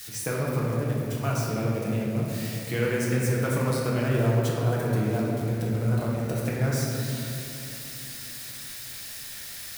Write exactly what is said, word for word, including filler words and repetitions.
externo más, era lo que tenían, ¿no? Creo que en cierta forma eso también ayuda mucho a la creatividad, porque entre las herramientas tengas